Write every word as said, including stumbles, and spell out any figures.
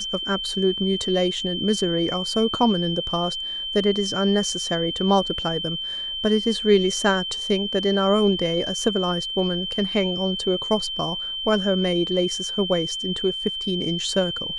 of absolute mutilation and misery are so common in the past that it is unnecessary to multiply them, but it is really sad to think that in our own day a civilized woman can hang onto a crossbar while her maid laces her waist into a fifteen-inch circle.